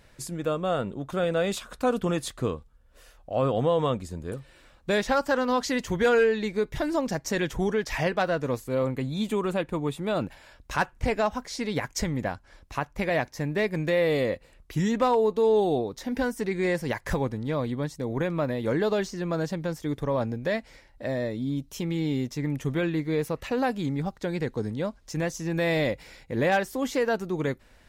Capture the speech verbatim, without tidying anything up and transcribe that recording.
있습니다만 우크라이나의 샤크타르 도네츠크 어, 어마어마한 기세인데요. 네, 샤크타르는 확실히 조별리그 편성 자체를 조를 잘 받아들었어요. 그러니까 이 조를 살펴보시면 바테가 확실히 약체입니다. 바테가 약체인데 근데 빌바오도 챔피언스리그에서 약하거든요. 이번 시즌에 오랜만에 열여덟 시즌 만에 챔피언스리그 돌아왔는데 에, 이 팀이 지금 조별리그에서 탈락이 이미 확정이 됐거든요. 지난 시즌에 레알 소시에다드도 그랬고